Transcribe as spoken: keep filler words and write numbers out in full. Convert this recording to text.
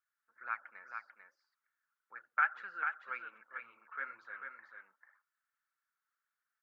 blackness, blackness, with patches of green, green, crimson, crimson.